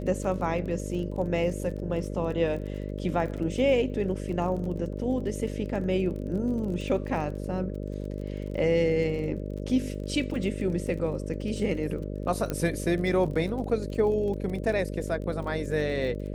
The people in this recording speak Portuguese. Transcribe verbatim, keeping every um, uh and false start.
dessa vibe, assim, começa com uma história que vai para um jeito e no final muda tudo e você fica meio hum, chocado, sabe? É... Que tipo de filme você gosta? Que gênero? Nossa, você mirou bem numa coisa que eu, que eu me interesso, que é essa coisa mais é,